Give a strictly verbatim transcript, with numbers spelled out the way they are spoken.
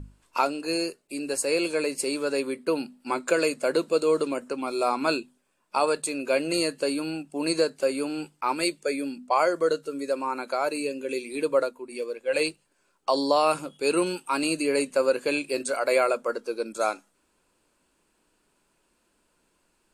அங்கு இந்த செயல்களை செய்வதை விட்டும் மக்களை தடுப்பதோடு மட்டுமல்லாமல் அவற்றின் கண்ணியத்தையும் புனிதத்தையும் அமைப்பையும் பாழ்படுத்தும் விதமான காரியங்களில் ஈடுபடக்கூடியவர்களை அல்லாஹ் பெரும் அநீதி இழைத்தவர்கள் என்று அடையாளப்படுத்துகின்றான்.